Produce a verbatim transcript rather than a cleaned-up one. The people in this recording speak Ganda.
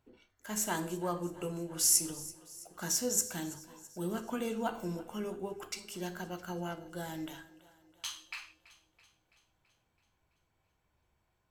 kasangibwa Buddo mu Busiro ku kasozi kano we wakolerwa omukolo gw'okutikkira Kabaka wa Buganda.